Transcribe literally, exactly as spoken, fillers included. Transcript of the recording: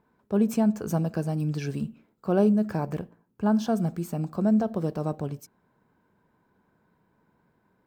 Policjant zamyka za nim drzwi. Kolejny kadr. Plansza z napisem Komenda Powiatowa Policji.